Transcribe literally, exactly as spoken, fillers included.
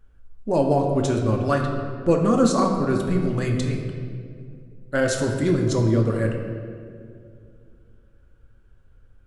A walk which is not light, but not as awkward as people maintain. As for feelings, on the other hand,